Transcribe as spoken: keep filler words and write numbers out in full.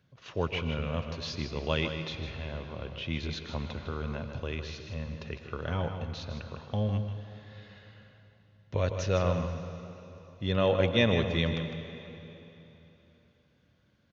fortunate enough to see the light, to have uh, Jesus come to her in that place and take her out and send her home. But, um, you know, again, with the